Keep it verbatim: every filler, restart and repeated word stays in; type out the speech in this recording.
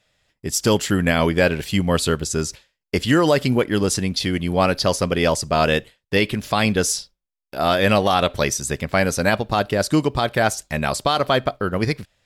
It's still true now. We've added a few more services. If you're liking what you're listening to and you want to tell somebody else about it, they can find us uh, in a lot of places. They can find us on Apple Podcasts, Google Podcasts, and now Spotify. Or no, we think